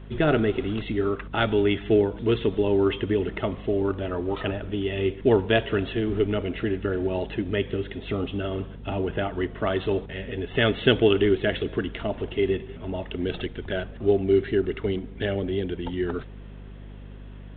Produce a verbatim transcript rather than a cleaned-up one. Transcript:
We've got to make it easier, I believe, for whistleblowers to be able to come forward that are working at V A or veterans who have not been treated very well to make those concerns known uh, without reprisal. And it sounds simple to do. It's actually pretty complicated. I'm optimistic that that will move here between now and the end of the year.